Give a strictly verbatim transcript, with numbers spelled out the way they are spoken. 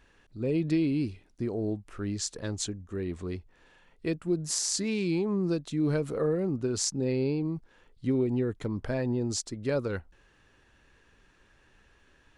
"Lady," the old priest answered gravely, "it would seem that you have earned this name, you and your companions together."